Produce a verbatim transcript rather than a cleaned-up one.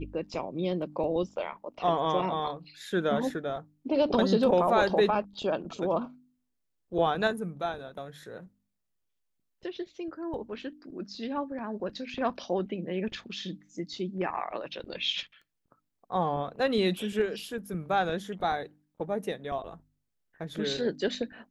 一个脚面的钩子，然后它转嘛、嗯嗯嗯、是的是的，那个东西就把我头发卷住了。哇，那怎么办呢？当时就是幸亏我不是独居，要不然我就是要头顶的一个除湿机去压了，真的是。哦，那你就是是怎么办呢？是把头发剪掉了，还是不是？就是